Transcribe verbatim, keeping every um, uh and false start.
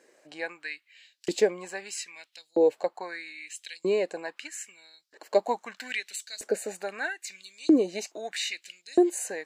легендой. Причем независимо от того, в какой стране это написано, в какой культуре эта сказка создана, тем не менее, есть общие тенденции,